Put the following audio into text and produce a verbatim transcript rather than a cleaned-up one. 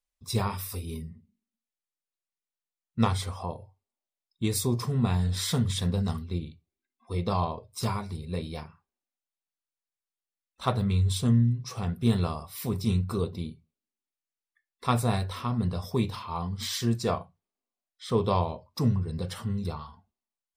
加福音。那时候，耶稣充满圣神的能力，回到加里肋亚。他的名声传遍了附近各地，他在他们的会堂施教，受到众人的称扬。